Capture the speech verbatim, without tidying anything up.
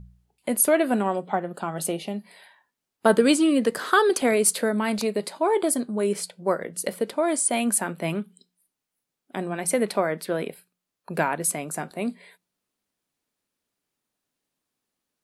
It's sort of a normal part of a conversation. But the reason you need the commentary is to remind you the Torah doesn't waste words. If the Torah is saying something, and when I say the Torah, it's really if God is saying something,